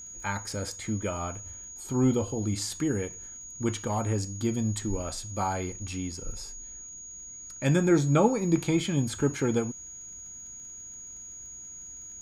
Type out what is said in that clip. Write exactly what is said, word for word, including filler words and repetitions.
access to God through the Holy Spirit, which God has given to us by Jesus. And then there's no indication in Scripture that